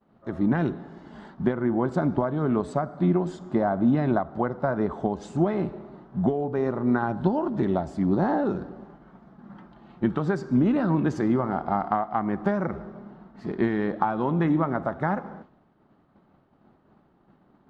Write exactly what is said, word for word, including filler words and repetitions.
final. Derribó el santuario de los sátiros que había en la puerta de Josué, gobernador de la ciudad. Entonces, mire a dónde se iban a, a, a meter, eh, a dónde iban a atacar.